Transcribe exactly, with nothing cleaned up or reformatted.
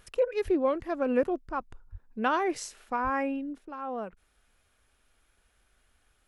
Ask him if he won't have a little pup. Nice, fine flower.